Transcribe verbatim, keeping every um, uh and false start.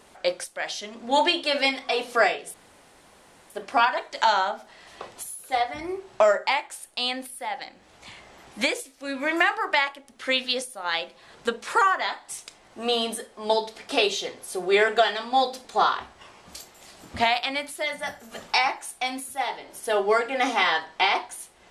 expression will be given a phrase. The product of seven or x and seven. This, if we remember back at the previous slide, the product means multiplication. So we're going to multiply. Okay, and it says x and seven. So we're going to have x